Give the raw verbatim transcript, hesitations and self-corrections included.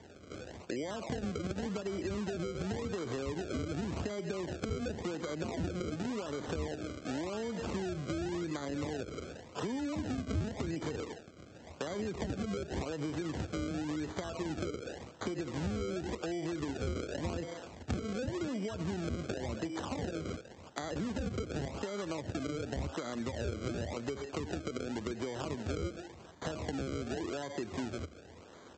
welcomed everybody into his neighborhood. He said those famous words, and now you want to say it, won't you be my neighbor? Who was he talking to? Well, he was talking to television screen, he was talking to, to the views over the earth. Now, I wonder what he meant by that, because uh, he's a I don't know if you know the background of, of this particular individual, had a great testimony, a great walk with Jesus.